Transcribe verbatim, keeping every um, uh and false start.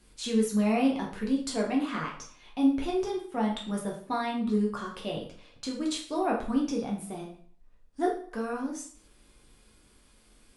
She was wearing a pretty turban hat, and pinned in front was a fine blue cockade, to which Flora pointed and said, "Look, girls."